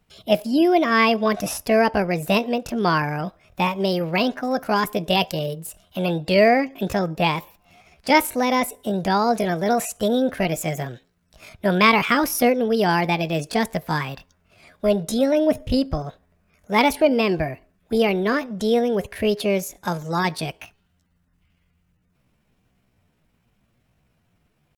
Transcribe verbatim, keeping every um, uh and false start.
If you and I want to stir up a resentment tomorrow that may rankle across the decades and endure until death, just let us indulge in a little stinging criticism, no matter how certain we are that it is justified. When dealing with people, let us remember we are not dealing with creatures of logic.